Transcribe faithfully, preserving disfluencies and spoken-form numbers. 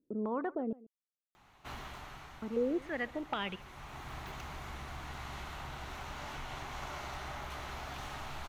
Road പണി ഒരേ സ്വരത്തിൽ പാടി.